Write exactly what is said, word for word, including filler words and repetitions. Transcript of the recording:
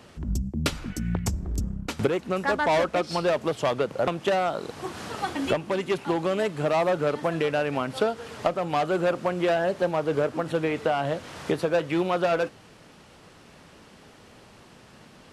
Break नंतर power talk मध्ये आपलं स्वागत। आमच्या कंपनीचे स्लोगन आहे घराला घर पण देणारी माणसं। आता माझं घर पण जे आहे ते माझं घर पण सगळं इथं आहे, हे सगळा जीव माझा अडक